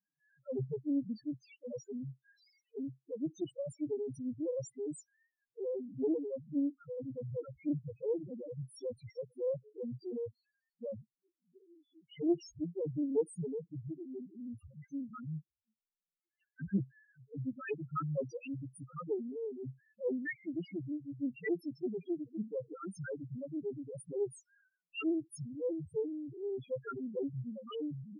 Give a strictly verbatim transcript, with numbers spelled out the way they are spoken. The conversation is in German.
Und das finde ich richtig Spaß. Und der richtig Spaß, wie der sowieso ausgeht, wenn man das nie quasi davor aktiv verfolgt, aber auch sehr zu verfolgt und ja, schlecht ist auf den letzten Leuten, die in den Frankfurt waren. Und die beiden kamen also eigentlich zu Kabel und möchten sich mit diesen Chelsea zu beschäftigen, die auf die Anzeige machen, dass sie das jetzt schon zu sehen, von Schottland und Denken